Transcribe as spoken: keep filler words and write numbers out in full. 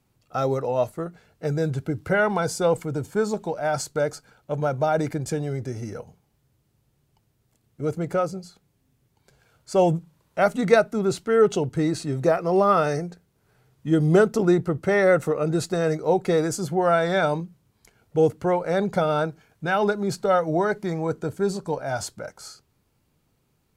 I would offer, and then to prepare myself for the physical aspects of my body continuing to heal. You with me, cousins? So after you got through the spiritual piece, you've gotten aligned, you're mentally prepared for understanding, okay, this is where I am, both pro and con. Now let me start working with the physical aspects.